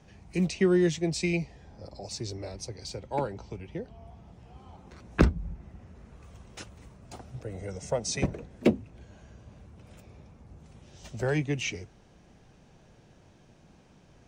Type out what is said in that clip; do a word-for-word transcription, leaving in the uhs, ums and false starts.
Interior, as you can see, uh, all season mats, like I said, are included here. Bring here the front seat. Very good shape.